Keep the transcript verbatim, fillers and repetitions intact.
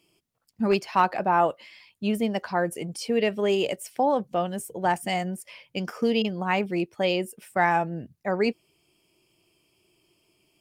where we talk about using the cards intuitively. It's full of bonus lessons, including live replays from a replay